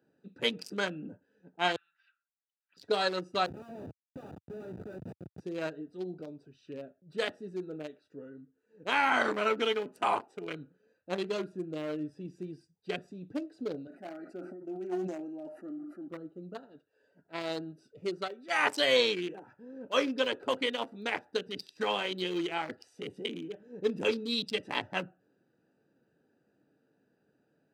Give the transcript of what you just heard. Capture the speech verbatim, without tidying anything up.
Pinksman, and Skylar's like, oh, yeah, it's all gone to shit. Jess is in the next room. Ah, man, I'm gonna go talk to him. And he goes in there and he sees Jesse Pinksman, the character from, that we all know and love from, from Breaking Bad. And he's like, Jesse, I'm gonna cook enough meth to destroy New York City, and I need you to help.